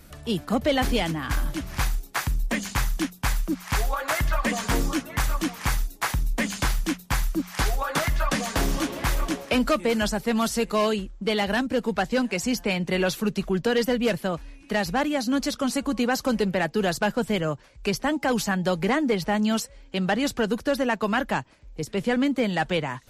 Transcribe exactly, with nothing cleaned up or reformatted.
y Cope Laciana. En COPE nos hacemos eco hoy de la gran preocupación que existe entre los fruticultores del Bierzo tras varias noches consecutivas con temperaturas bajo cero, que están causando grandes daños en varios productos de la comarca, especialmente en la pera.